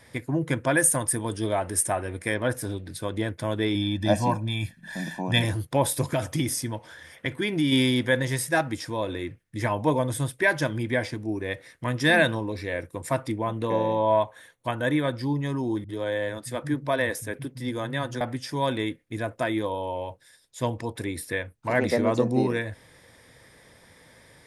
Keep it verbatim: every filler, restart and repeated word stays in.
Che comunque in palestra non si può giocare d'estate perché le palestre sono- sono- diventano dei, dei Eh sì, forni, sono dei de- forni. un posto caldissimo. E quindi per necessità beach volley, diciamo, poi quando sono in spiaggia mi piace pure, ma in genere Mm, non lo cerco. Infatti ok. quando, quando arriva giugno-luglio e non si va più in palestra e tutti dicono andiamo a giocare a beach volley, in realtà io sono un po' triste. Sai che Magari ci tendo a vado sentire? pure.